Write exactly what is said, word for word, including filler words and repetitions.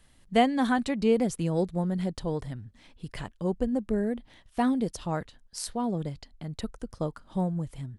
Then the hunter did as the old woman had told him. He cut open the bird, found its heart, swallowed it, and took the cloak home with him.